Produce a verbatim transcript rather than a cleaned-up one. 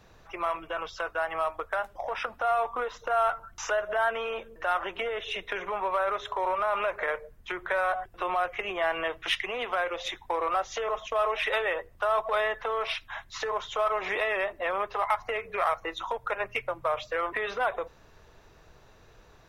تیمان بدەن و سەردانیمان بکەن. خۆشم تاوەکو ئێستا سەردانی تاقیگەیەکی توشبوون بە ڤایرۆسی کۆڕۆنام نەکرد، چونکە تۆمارکردنیان پشکنینی ڤایرۆسی کۆڕۆنا سێ ڕۆژ چوار ڕۆژی ئەوێ، تاوەکو ئەوێتەوەش سێ ڕۆژ چوار ڕۆژی ئەوێ، ئێمە متر هەفتەیەک دوو هەفتەیە خوب کەرنتیکەم باشترە پێویست ناکەم.